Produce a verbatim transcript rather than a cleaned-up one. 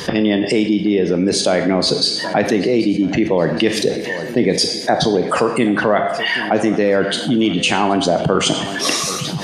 opinion, A D D is a misdiagnosis. I think A D D people are gifted. I think it's absolutely incorrect. I think they are. You need to challenge that person.